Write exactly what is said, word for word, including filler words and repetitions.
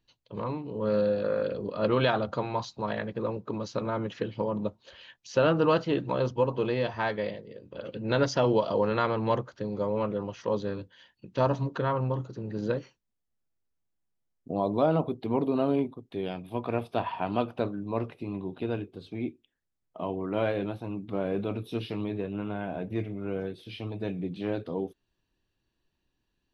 تمام و... وقالوا لي على كم مصنع يعني كده ممكن مثلا اعمل فيه الحوار ده. بس انا دلوقتي ناقص برضه ليا حاجه يعني، ان انا اسوق او ان انا اعمل ماركتنج عموما للمشروع زي ده. انت تعرف ممكن اعمل ماركتنج ازاي؟ والله انا كنت برضو ناوي، كنت يعني بفكر افتح مكتب الماركتينج وكده للتسويق، او لا مثلا باداره السوشيال ميديا، ان انا ادير السوشيال ميديا البيجات او